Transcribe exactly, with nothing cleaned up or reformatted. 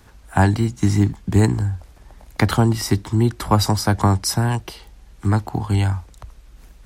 Allée des Ébènes, quatre-vingt-dix-sept mille trois cent cinquante-cinq Macouria